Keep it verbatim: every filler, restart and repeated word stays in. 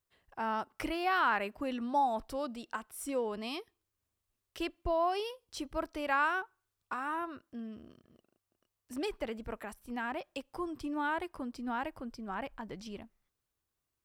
uh, creare quel moto di azione che poi ci porterà a mh, smettere di procrastinare e continuare, continuare, continuare ad agire.